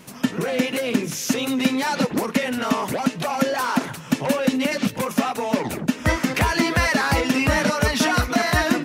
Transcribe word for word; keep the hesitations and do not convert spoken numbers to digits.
Ratings, indignado, ¿por qué no? Un dólar, hoy net, por favor.